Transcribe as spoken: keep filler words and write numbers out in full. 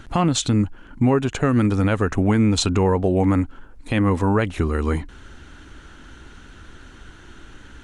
Poniston, more determined than ever to win this adorable woman, came over regularly.